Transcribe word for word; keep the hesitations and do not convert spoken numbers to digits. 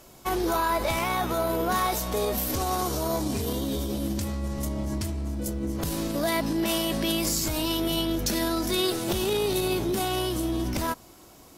And whatever lies before me, let me be singing till the evening.